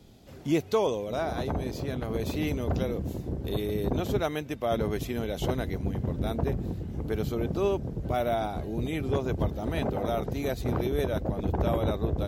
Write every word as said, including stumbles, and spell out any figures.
Y es todo, ¿verdad? Ahí me decían los vecinos, claro, eh, no solamente para los vecinos de la zona, que es muy importante, pero sobre todo para unir dos departamentos, ¿verdad? Artigas y Rivera, cuando estaba la ruta